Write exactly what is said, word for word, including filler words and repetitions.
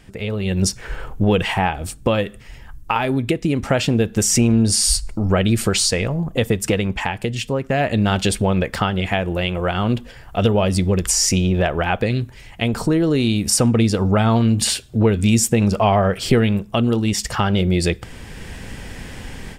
the aliens would have. But I would get the impression that this seems ready for sale if it's getting packaged like that and not just one that Kanye had laying around. Otherwise, you wouldn't see that wrapping. And clearly, somebody's around where these things are hearing unreleased Kanye music.